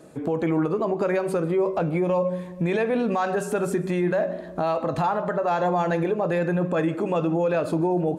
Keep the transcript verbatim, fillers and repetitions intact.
റിപ്പോർട്ടിലുള്ളത്. നമുക്കറിയാം Sergio Aguero നിലവിൽ Manchester സിറ്റിയുടെ പ്രധാനപ്പെട്ട താരമാണെങ്കിലും അദ്ദേഹത്തിന് പരിക്കും അതുപോലെ അസുഖവും